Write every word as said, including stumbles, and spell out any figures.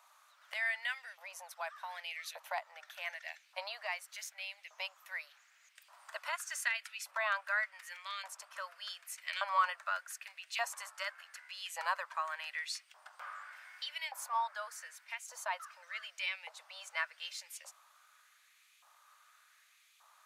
There are a number of reasons why pollinators are threatened in Canada, and you guys just named a big three. The pesticides we spray on gardens and lawns to kill weeds and unwanted bugs can be just as deadly to bees and other pollinators. Even in small doses, pesticides can really damage a bee's navigation system.